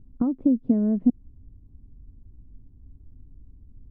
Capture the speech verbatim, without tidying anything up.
I'll take care of him.